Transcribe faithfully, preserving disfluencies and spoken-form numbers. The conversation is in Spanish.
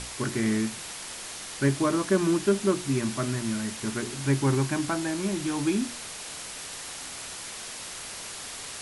porque recuerdo que muchos los vi en pandemia, de hecho. Re- recuerdo que en pandemia yo vi